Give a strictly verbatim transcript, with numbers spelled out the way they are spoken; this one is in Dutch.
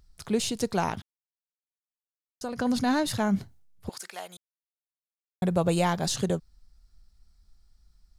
Het klusje te klaar. Zal ik anders naar huis gaan? Vroeg de kleine. Maar de Baba Yaga schudde.